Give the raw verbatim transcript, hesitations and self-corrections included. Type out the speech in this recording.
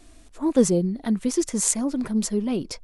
Father's in, and visitors seldom come so late.